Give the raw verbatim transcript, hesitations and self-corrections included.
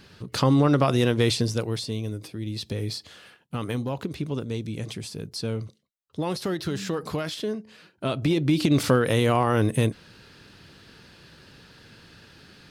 Come learn about the innovations that we're seeing in the three D space, um, and welcome people that may be interested. So long story to a short question, uh, be a beacon for A R and, and